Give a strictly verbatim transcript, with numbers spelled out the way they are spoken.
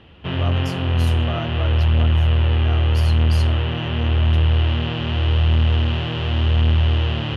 Robinson was survived by his wife, Alice, and his son, Andy.